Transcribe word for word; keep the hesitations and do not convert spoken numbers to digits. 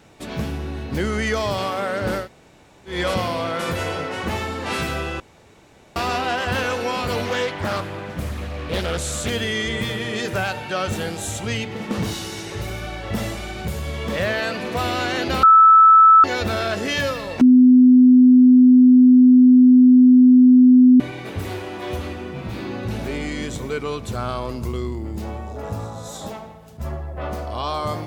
New York, New York. I want to wake up in a city that doesn't sleep and find out the hill. These little town blues are